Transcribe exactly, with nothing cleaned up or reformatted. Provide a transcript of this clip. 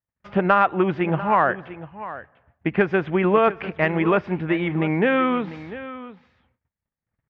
to not losing heart. Because as we look and we listen to the evening news,